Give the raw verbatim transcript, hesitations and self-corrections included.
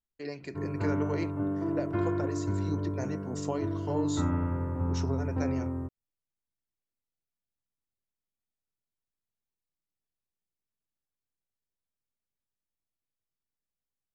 لينكد ان كده اللي هو ايه، لا بتحط عليه سي في وبتبني عليه بروفايل خاص وشغلانه تانية.